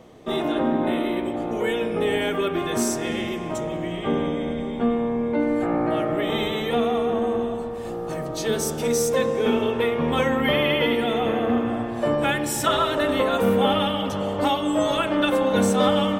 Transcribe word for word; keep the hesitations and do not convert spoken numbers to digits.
Suddenly I found how wonderful the sound